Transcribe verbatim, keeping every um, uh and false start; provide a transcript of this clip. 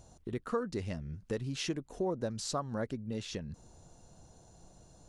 It occurred to him that he should accord them some recognition.